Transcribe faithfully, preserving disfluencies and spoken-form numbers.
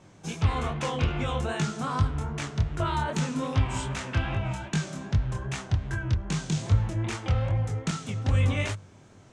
I ono południowe ma barwy mórz i płynie